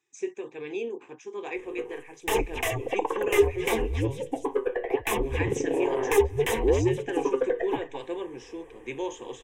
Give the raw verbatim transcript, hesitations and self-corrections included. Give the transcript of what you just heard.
ستة وتمانين وكانت شوطة ضعيفة جدا الحارس مسكها، دي الكورة الوحيدة اللي اتشاطت وهنسى فيها اتشاطت، بس انت لو شفت الكورة تعتبر مش شوطة، دي باصة اصلا.